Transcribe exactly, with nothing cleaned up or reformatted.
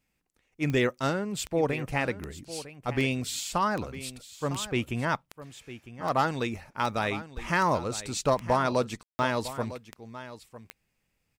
in their own sporting their categories, own sporting are being silenced, being silenced from, speaking up. from speaking up. Not only are they Not only powerless are they to stop powerless biological males from, biological males from